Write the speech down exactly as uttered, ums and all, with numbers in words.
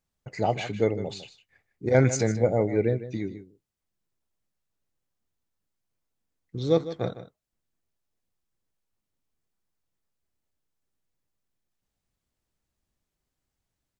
ما تلعبش في الدوري المصري. يانسن بقى ويورنتي و... بالظبط بقى.